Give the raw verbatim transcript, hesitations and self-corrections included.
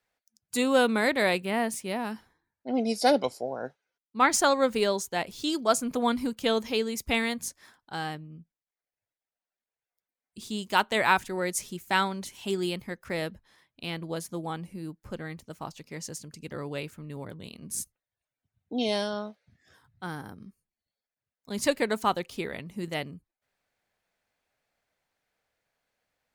do a murder, I guess, yeah. I mean, he's done it before. Marcel reveals that he wasn't the one who killed Haley's parents. Um, he got there afterwards. He found Haley in her crib and was the one who put her into the foster care system to get her away from New Orleans. Yeah. Um, well, he took her to Father Kieran, who then